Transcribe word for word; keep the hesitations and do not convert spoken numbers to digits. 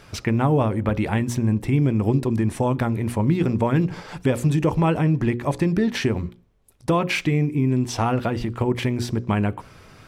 genauer über die einzelnen Themen rund um den Vorgang informieren wollen, werfen Sie doch mal einen Blick auf den Bildschirm. Dort stehen Ihnen zahlreiche Coachings mit meiner